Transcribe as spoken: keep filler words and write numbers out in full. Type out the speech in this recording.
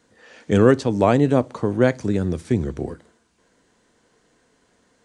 in order to line it up correctly on the fingerboard.